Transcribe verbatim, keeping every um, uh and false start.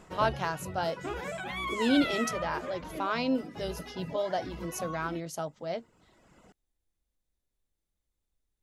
podcast, but lean into that. Like, find those people that you can surround yourself with